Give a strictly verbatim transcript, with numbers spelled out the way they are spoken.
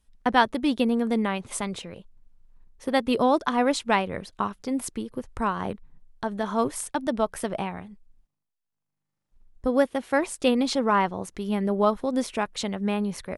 about the beginning of the ninth century, so that the old Irish writers often speak with pride of the hosts of the books of Aaron. But with the first Danish arrivals began the woeful destruction of manuscripts.